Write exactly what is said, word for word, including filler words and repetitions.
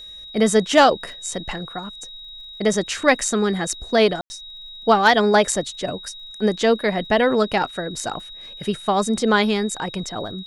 "It is a joke," said Pencroft. "It is a trick someone has played us. Well, I don't like such jokes, and the joker had better look out for himself. If he falls into my hands, I can tell him."